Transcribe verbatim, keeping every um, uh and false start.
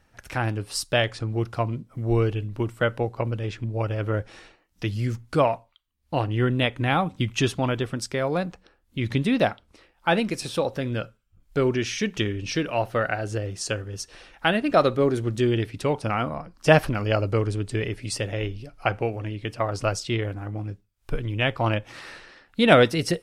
kind of specs and wood com- wood and wood fretboard combination, whatever, that you've got on your neck now, you just want a different scale length, you can do that. I think it's the sort of thing that builders should do and should offer as a service. And I think other builders would do it if you talked to them. Definitely other builders would do it if you said, hey, I bought one of your guitars last year and I want to put a new neck on it. You know, it's, it's